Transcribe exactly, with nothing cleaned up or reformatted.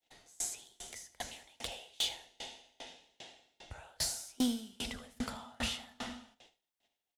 seeks communication. Proceed with caution.